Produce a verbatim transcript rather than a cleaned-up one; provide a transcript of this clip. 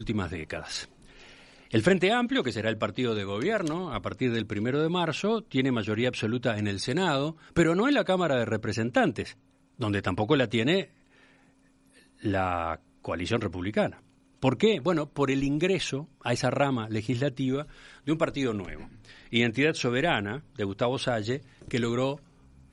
últimas décadas. El Frente Amplio, que será el partido de gobierno a partir del primero de marzo, tiene mayoría absoluta en el Senado, pero no en la Cámara de Representantes, donde tampoco la tiene la coalición republicana. ¿Por qué? Bueno, por el ingreso a esa rama legislativa de un partido nuevo, Identidad Soberana, de Gustavo Salle, que logró